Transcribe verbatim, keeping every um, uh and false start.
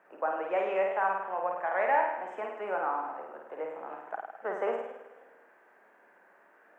Y cuando ya llegué, estábamos como por carrera, me siento y digo, no, no tengo el teléfono, no está. Pensé que